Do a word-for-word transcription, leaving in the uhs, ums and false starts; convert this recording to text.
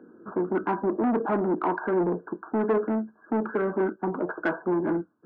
as an independent alternative to cubism, futurism, and expressionism.